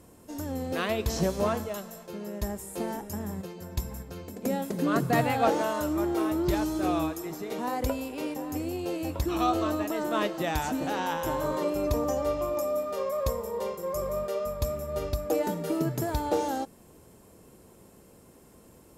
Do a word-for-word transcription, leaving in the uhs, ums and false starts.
Naik semuanya. Perasaan yang mantannya kona kon manjat toh di sini. Hari ini ku oh mantannya manjat. Yang ku tahu